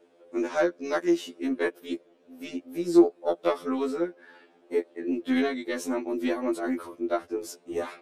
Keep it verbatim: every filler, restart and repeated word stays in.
und halbnackig im Bett, wie, wie, wie so Obdachlose, einen Döner gegessen haben und wir haben uns angeguckt und dachten uns, ja,